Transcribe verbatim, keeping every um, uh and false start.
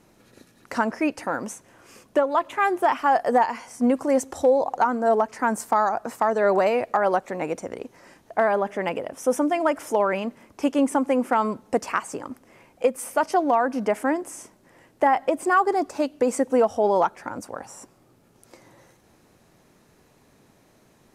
concrete terms. The electrons that have that nucleus pull on the electrons far farther away are electronegativity, or electronegative. So something like fluorine taking something from potassium, it's such a large difference that it's now going to take basically a whole electron's worth.